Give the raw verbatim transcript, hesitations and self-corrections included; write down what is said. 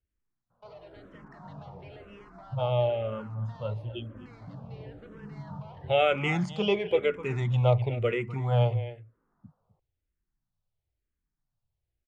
Check करने मेहंदी लगी है, बाल उतरे हैं, हाँ बस बस नेल्स बिल्कुल। अपने नेल्स बड़े हैं, हाँ नेल्स के लिए भी पकड़ते थे कि नाखून बड़े क्यों हैं।